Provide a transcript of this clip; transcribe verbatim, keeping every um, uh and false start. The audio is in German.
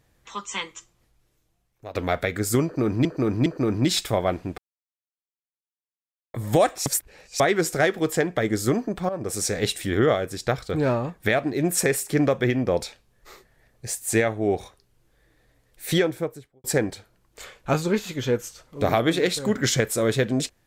Prozent. Warte mal, bei gesunden und nichten und nichten und nicht verwandten What? zwei bis drei Prozent bei gesunden Paaren, das ist ja echt viel höher, als ich dachte, ja. werden Inzestkinder behindert. Ist sehr hoch. vierundvierzig Prozent. Hast du richtig geschätzt? Da habe ich echt gut geschätzt, aber ich hätte nicht